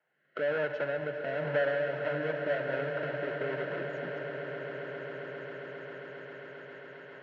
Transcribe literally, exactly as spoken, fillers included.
گاهی همچنان به فهم برآمدن یک برنامه کامپیوتری بپرسید.